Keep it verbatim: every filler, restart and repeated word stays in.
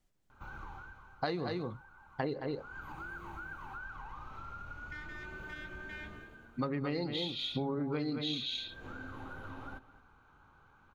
ايوه ايوه. حقيقة حقيقة. ما ما بيبينش بيبينش. وما بيبينش.